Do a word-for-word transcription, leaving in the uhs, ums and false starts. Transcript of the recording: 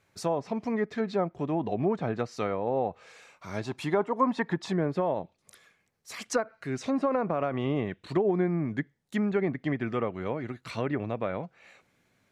그래서 선풍기 틀지 않고도 너무 잘 잤어요. 아, 이제 비가 조금씩 그치면서 살짝 그 선선한 바람이 불어오는 느낌적인 느낌이 들더라고요. 이렇게 가을이 오나 봐요.